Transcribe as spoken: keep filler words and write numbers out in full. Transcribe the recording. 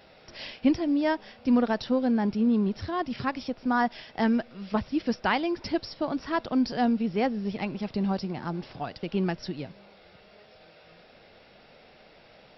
Hinter mir die Moderatorin Nandini Mitra, die frage ich jetzt mal, ähm, was sie für Styling-Tipps für uns hat und ähm, wie sehr sie sich eigentlich auf den heutigen Abend freut. Wir gehen mal zu ihr.